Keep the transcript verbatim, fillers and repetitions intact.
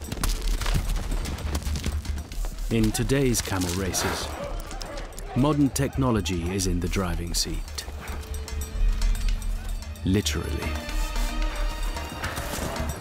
In today's camel races, modern technology is in the driving seat. Literally.